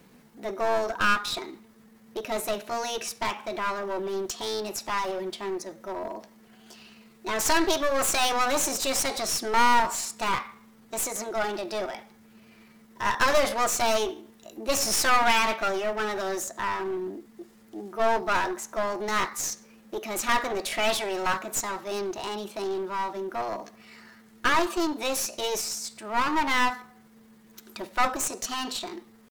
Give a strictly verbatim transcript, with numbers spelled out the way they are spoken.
the gold option because they fully expect the dollar will maintain its value in terms of gold. Now, some people will say, well, this is just such a small step. This isn't going to do it. Uh, others will say, this is so radical. You're one of those um, gold bugs, gold nuts, because how can the Treasury lock itself into anything involving gold? I think this is strong enough to focus attention